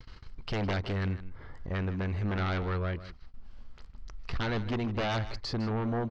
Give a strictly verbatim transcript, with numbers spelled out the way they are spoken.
came back in, and then him and I were like kind of getting back to normal,